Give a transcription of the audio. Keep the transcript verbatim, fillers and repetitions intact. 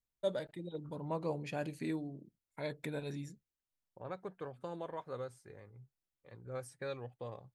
مسابقة كده للبرمجة ومش عارف ايه وحاجات كده لذيذة. وانا كنت روحتها مره واحده بس يعني، يعني ده بس كده اللي روحتها.